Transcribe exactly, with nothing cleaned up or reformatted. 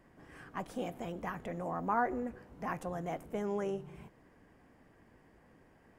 I can't thank Doctor Nora Martin, Doctor Lynette Finley,